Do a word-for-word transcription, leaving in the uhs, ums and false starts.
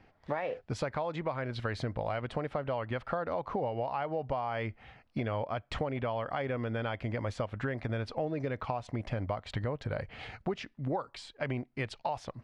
Right. The psychology behind it is very simple. I have a twenty-five dollars gift card. Oh, cool. Well, I will buy, you know, a twenty dollars item, and then I can get myself a drink, and then it's only going to cost me ten bucks to go today, which works. I mean, it's awesome.